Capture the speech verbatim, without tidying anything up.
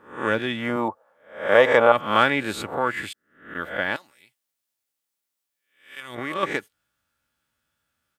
whether you make enough money to support your, your family. You know, we look at